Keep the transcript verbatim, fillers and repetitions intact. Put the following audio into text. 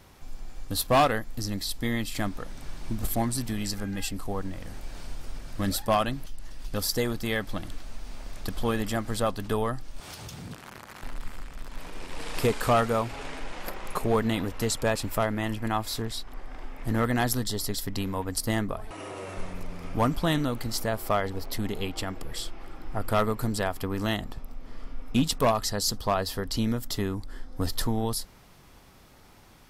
The spotter is an experienced jumper who performs the duties of a mission coordinator. When spotting, they'll stay with the airplane, deploy the jumpers out the door, kick cargo, coordinate with dispatch and fire management officers, and organize logistics for demob and standby. One plane load can staff fires with two to eight jumpers. Our cargo comes after we land. Each box has supplies for a team of two with tools,